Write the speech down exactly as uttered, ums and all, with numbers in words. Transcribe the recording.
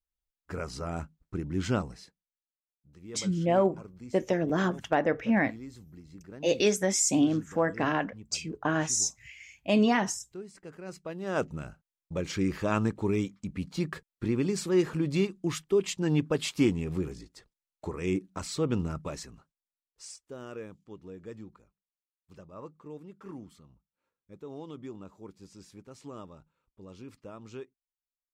Гроза приближалась. To know that they're loved by their parent. It is the same for God to us. And yes. То есть как раз понятно. Большие ханы Курей и Петик привели своих людей уж точно не почтение выразить. Курей особенно опасен. Старая подлая гадюка. Вдобавок кровник русам. Это он убил на Хортице Святослава, положив там же